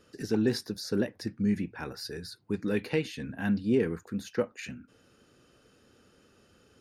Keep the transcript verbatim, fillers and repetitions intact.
is a list of selected movie palaces with location and year of construction.